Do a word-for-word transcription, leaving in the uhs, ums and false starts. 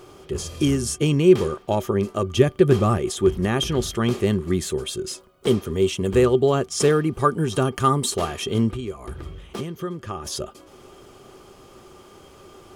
is a neighbor offering objective advice with national strength and resources. Information available at ceritypartners.com slash NPR and from CASA.